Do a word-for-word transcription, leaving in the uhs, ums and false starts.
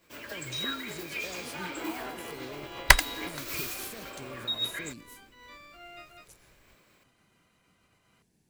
of Jesus as the author and perfecter of our faith.